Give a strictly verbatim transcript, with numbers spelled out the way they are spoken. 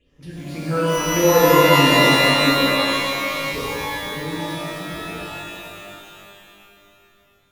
Introducing her